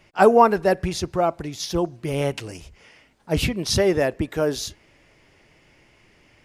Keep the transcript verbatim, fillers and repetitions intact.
I wanted that piece of property so badly. I shouldn't say that because